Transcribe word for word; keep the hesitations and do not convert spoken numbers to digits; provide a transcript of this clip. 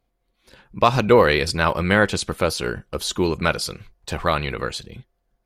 Bahadori is now Emeritus Professor of School of Medicine, Tehran University.